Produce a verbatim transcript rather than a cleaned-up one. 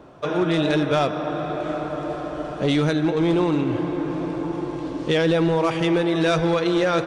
أولي الألباب أيها المؤمنون اعلموا رحمني الله وإياكم